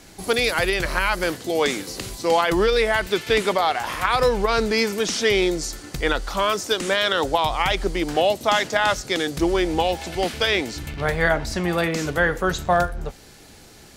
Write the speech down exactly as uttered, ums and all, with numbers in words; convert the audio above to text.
company, I didn't have employees. So I really had to think about how to run these machines in a constant manner while I could be multitasking and doing multiple things. Right here, I'm simulating the very first part, the